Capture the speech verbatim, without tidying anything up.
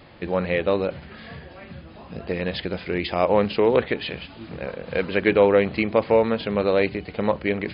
He had one header that, that Dennis could have threw his hat on. So look, it's just, uh, it was a good all-round team performance, and we're delighted to come up here and get